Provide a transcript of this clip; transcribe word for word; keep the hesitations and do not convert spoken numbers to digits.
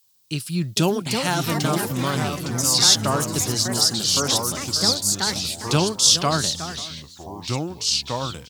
If you don't, you don't have, have enough money, money to start the business in the first place, don't start it. Don't start it. Don't start it.